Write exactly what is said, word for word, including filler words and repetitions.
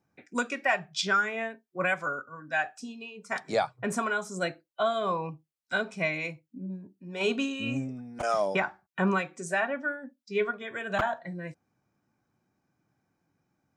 look at that giant whatever or that teeny ta- yeah and someone else is like, oh, okay, maybe no. Yeah, I'm like, does that ever do you ever get rid of that? And I